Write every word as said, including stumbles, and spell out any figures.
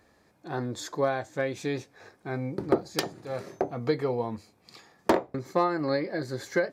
and square faces, and that's just a, a bigger one. And finally, as the stretch